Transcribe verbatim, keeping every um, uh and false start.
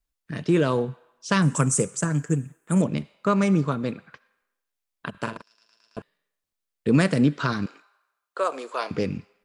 ที่เราสร้างคอนเซปต์สร้างขึ้นทั้งหมดเนี่ยก็ไม่มีความเป็นอัตตาหรือแม้แต่นิพพานก็มีความเป็น